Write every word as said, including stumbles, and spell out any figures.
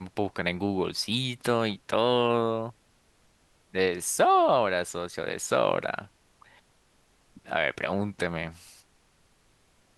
puedo buscar en Googlecito y todo. De sobra, socio, de sobra. A ver, pregúnteme.